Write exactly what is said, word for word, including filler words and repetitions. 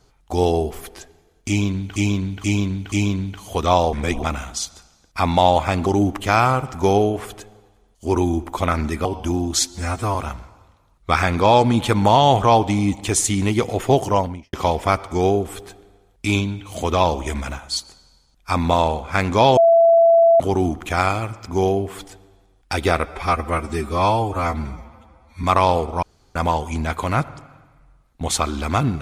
گفت این این این این خدا می من است. اما آهنگ غروب کرد، گفت غروب کنندگان دوست ندارم. و هنگامی که ماه را دید که سینه افق را می شکافت، گفت این خدای من است. اما هنگام غروب کرد، گفت اگر پروردگارم مرا را نمایی نکند، مسلماً